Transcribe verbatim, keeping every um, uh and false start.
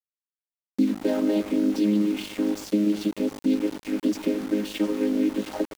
Il permet une diminution significative du risque de survenue de